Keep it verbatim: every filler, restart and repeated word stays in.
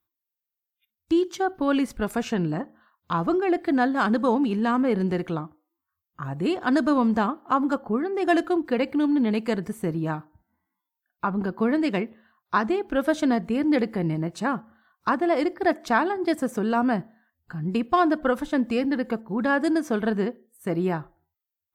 Teacher police ப்ரொஃபஷன்ல அவங்களுக்கு நல்ல அனுபவம் இல்லாம இருந்திருக்கலாம். அதே அனுபவம் தான் அவங்க குழந்தைகளுக்கும் கிடைக்கணும்னு நினைக்கிறது சரியா? அவங்க குழந்தைகள் அதே ப்ரொஃபஷனை தேர்ந்தெடுக்க நினைச்சா அதுல இருக்கிற சேலஞ்சஸை சொல்லாம கண்டிப்பா அந்த ப்ரொஃபஷன் தேர்ந்தெடுக்க கூடாதுன்னு சொல்றது சரியா?